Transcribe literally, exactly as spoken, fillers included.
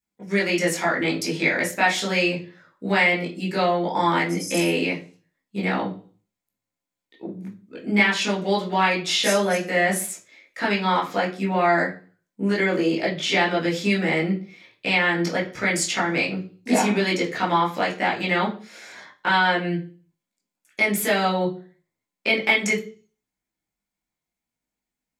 really disheartening to hear, especially when you go on a, you know, national worldwide show like this, coming off like you are literally a gem of a human and like Prince Charming, because yeah. he really did come off like that, you know? Um, and so, and, and to,